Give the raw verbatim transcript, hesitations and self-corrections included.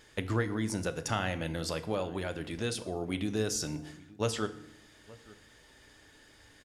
had great reasons at the time, and it was like, well, we either do this or we do this, and lesser.